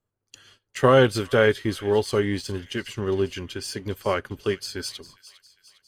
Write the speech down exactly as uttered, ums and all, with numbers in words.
Triads of deities were also used in Egyptian religion to signify a complete system.